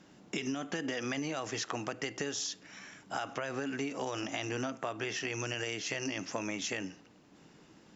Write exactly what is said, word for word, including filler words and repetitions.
It noted that many of its competitors are privately owned and do not publish remuneration information.